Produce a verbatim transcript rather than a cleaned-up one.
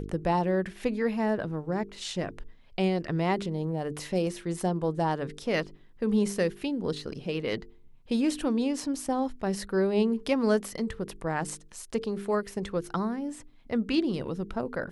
the battered figurehead of a wrecked ship, and imagining that its face resembled that of Kit, whom he so fiendishly hated, he used to amuse himself by screwing gimlets into its breast, sticking forks into its eyes, and beating it with a poker.